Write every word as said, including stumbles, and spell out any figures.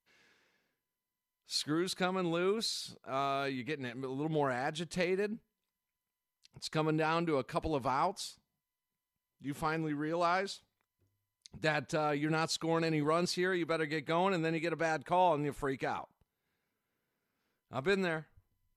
Screws coming loose. Uh, you're getting a little more agitated. It's coming down to a couple of outs. You finally realize that uh, you're not scoring any runs here. You better get going, and then you get a bad call, and you freak out. I've been there.